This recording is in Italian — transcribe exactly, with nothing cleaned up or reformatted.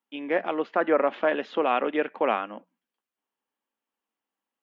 allo stadio Raffaele Solaro di Ercolano.